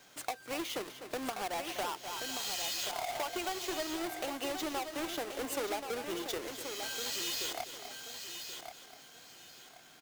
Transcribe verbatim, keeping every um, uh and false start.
Operation in Maharashtra. In Maharashtra. forty-one sugar mills engage in operation in Solapur region.